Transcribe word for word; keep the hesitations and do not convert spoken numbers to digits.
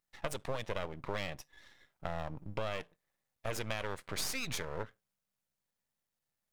That's a point that I would grant. Um, but as a matter of procedure,